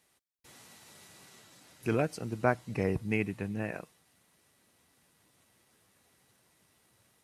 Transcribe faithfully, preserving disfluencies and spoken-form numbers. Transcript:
The latch on the back gate needed a nail.